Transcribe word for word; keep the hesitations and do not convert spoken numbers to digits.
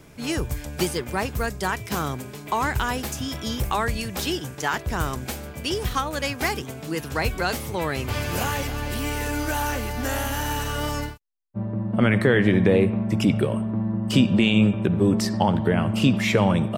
You visit right rug dot com, R I T E R U G dot com. Be holiday ready with Right Rug Flooring. Right here, right now. I'm going to encourage you today to keep going. Keep being the boots on the ground. Keep showing up.